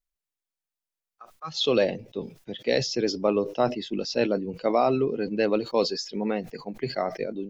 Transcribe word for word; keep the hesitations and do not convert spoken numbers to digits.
A passo lento, perché essere sballottati sulla sella di un cavallo rendeva le cose estremamente complicate ad un